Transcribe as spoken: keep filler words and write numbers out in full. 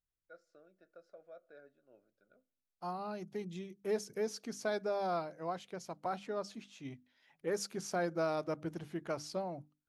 ação e tentar salvar a Terra de novo, entendeu? Ah, entendi. Esse, esse que sai da. Eu acho que essa parte eu assisti. Esse que sai da, da petrificação.